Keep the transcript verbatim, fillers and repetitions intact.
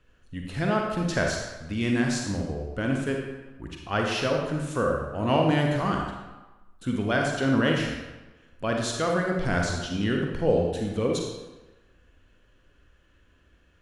You cannot contest the inestimable benefit which I shall confer on all mankind, to the last generation, by discovering a passage near the pole to those